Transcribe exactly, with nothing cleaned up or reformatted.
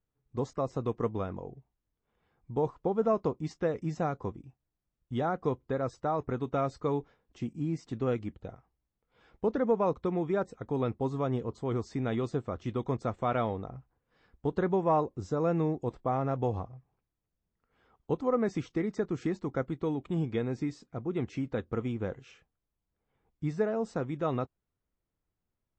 Dostal sa do problémov. Boh povedal to isté Izákovi. Jákob teraz stál pred otázkou, či ísť do Egypta. Potreboval k tomu viac ako len pozvanie od svojho syna Jozefa, či dokonca faraóna. Potreboval zelenú od Pána Boha. Otvoríme si štyridsiatu šiestú kapitolu knihy Genesis a budem čítať prvý verš. Izrael sa vydal na